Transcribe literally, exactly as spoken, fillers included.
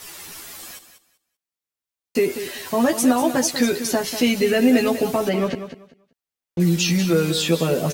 C'est... En fait, c'est marrant parce que ça fait des années maintenant qu'on parle d'alimentation sur YouTube, euh, sur euh,